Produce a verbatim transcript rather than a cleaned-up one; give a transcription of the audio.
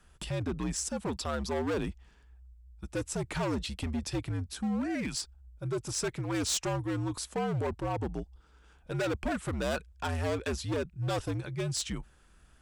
candidly several times already, that that psychology can be taken in two ways, and that the second way is stronger and looks far more probable, and that apart from that, I have as yet nothing against you.